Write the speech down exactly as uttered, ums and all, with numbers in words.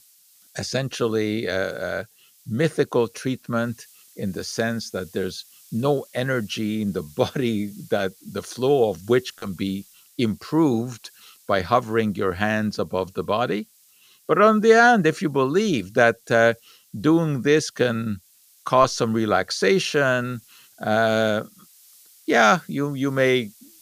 essentially a, a mythical treatment in the sense that there's no energy in the body that the flow of which can be improved by hovering your hands above the body. But on the other hand, if you believe that uh, doing this can cause some relaxation, uh, yeah, you, you may